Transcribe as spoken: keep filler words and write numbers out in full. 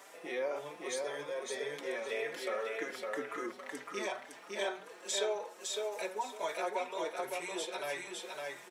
Yeah, was yeah, there that day. Yeah, Dave, sorry, good, sorry. good group, good group. Yeah, yeah. So, so at one point, I got a little confused, and I, and I.